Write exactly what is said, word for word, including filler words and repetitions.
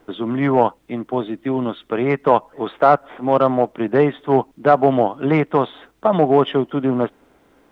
razumljivo in pozitivno sprejeto. Ostati moramo pri dejstvu, da bomo letos, pa mogoče tudi v naslednjem